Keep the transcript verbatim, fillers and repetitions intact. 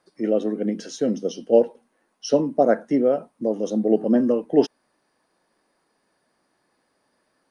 i les organitzacions de suport són part activa del desenvolupament del clúster.